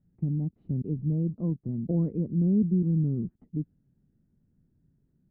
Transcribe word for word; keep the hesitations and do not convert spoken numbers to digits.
connection is made open or it may be removed.